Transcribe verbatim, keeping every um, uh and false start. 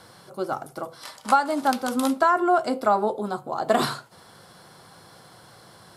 qualcos'altro. Vado intanto a smontarlo e trovo una quadra.